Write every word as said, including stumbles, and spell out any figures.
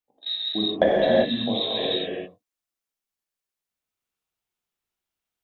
with activity for sale.